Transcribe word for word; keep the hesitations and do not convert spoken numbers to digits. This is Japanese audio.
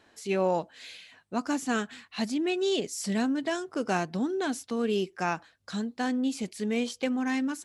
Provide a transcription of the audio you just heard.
すよ。若さん、はじめにスラムダンクがどんなストーリーか簡単に説明してもらえます